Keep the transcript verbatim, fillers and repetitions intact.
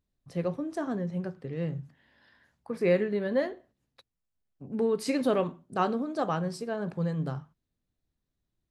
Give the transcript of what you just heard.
제가 혼자 하는 생각들을. 그래서 예를 들면은 뭐 지금처럼 나는 혼자 많은 시간을 보낸다.